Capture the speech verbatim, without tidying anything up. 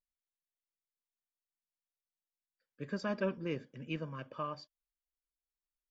Because I don't live in either my past